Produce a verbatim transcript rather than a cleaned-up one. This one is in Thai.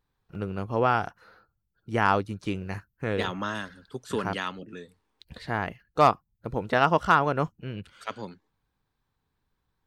หนึ่งนะเพราะว่ายาวจริงๆนะยาวมากทุกส่วนยาวหมดเลยใช่ก็แต่ผมจะเล่าคร่าวๆกันเนาะอืมครับผม